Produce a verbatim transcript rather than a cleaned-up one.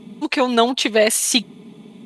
que eu não tivesse